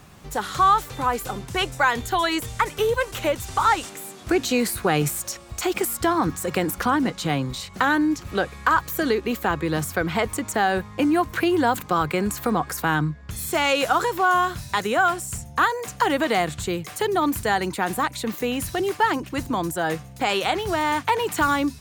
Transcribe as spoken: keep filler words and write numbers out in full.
to half price on big brand toys and even kids' bikes. Reduce waste. Take a stance against climate change and look absolutely fabulous from head to toe in your pre-loved bargains from Oxfam. Say au revoir, adios, and arrivederci to non-sterling transaction fees when you bank with Monzo. Pay anywhere, anytime,